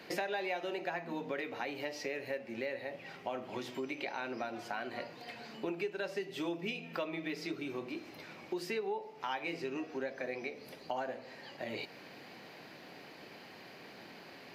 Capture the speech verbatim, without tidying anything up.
खेसारी यादव ने कहा कि वो बड़े भाई हैं, शेर है, दिलेर है और भोजपुरी के आन बान शान है। उनकी तरफ से जो भी कमी बेसी हुई होगी उसे वो आगे जरूर पूरा करेंगे। और